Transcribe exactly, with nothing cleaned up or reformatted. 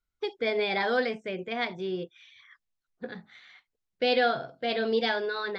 tener adolescentes allí. Pero, pero mira, no,